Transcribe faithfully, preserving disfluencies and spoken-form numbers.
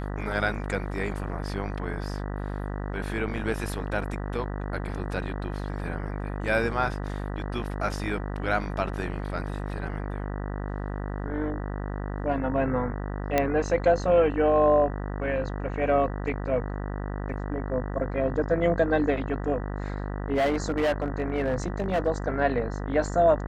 una gran cantidad de información, pues prefiero mil veces soltar TikTok a que soltar YouTube, sinceramente. Y además, YouTube ha sido gran parte de mi infancia, sinceramente. Mm, bueno, bueno, en ese caso yo pues prefiero TikTok, te explico, porque yo tenía un canal de YouTube y ahí subía contenido. En sí tenía dos canales y ya estaba